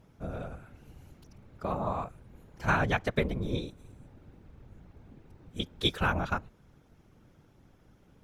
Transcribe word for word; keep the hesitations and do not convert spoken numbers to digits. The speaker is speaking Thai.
เอ่อก็ถ้าอยากจะเป็นอย่างนี้อีกกี่ครั้งอะครับ